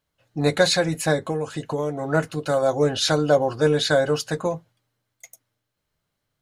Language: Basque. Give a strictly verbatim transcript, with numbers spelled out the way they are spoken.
Nekazaritza ekologikoan onartuta dagoen salda bordelesa erosteko?